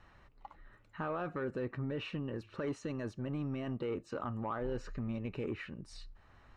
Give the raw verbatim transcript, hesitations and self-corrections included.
However, the Commission is placing as many mandates on wireless communications.